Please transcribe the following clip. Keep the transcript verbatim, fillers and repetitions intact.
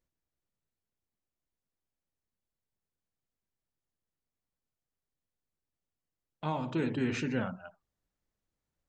哦，对对，是这样的。